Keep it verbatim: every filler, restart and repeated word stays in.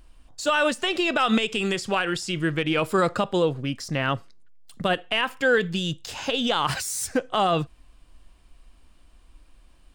So I was thinking about making this wide receiver video for a couple of weeks now, but after the chaos of